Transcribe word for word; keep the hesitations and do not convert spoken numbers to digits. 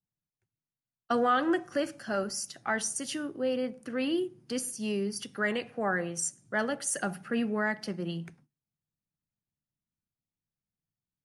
Along the cliff coast are situated three disused granite quarries, relics of pre-war activity.